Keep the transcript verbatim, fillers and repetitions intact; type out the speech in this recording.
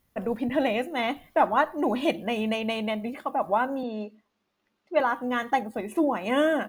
เหมือนดู Pinterest ไหมแบบว่าหนูเห็นในในในในที่เขาแบบว่ามีเวลางานแต่งสวยๆอะ